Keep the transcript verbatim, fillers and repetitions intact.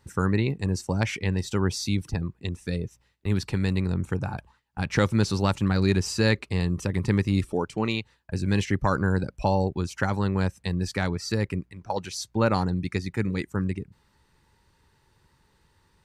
infirmity in his flesh, and they still received him in faith. And he was commending them for that. Uh, Trophimus was left in Miletus sick, and Second Timothy four twenty as a ministry partner that Paul was traveling with, and this guy was sick, and, and Paul just split on him because he couldn't wait for him to get